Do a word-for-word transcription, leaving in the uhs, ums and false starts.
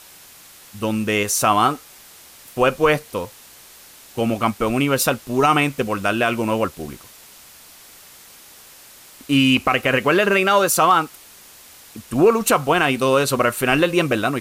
donde Savant fue puesto como campeón universal puramente por darle algo nuevo al público. Y para que recuerde el reinado de Savant, tuvo luchas buenas y todo eso, pero al final del día en verdad no,